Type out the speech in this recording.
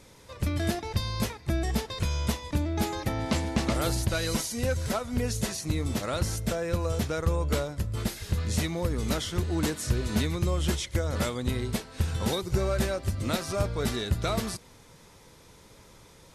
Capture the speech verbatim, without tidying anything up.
Растаял снег, а вместе с ним растаяла дорога. Зимою наши улицы немножечко ровней. Вот говорят, на западе там...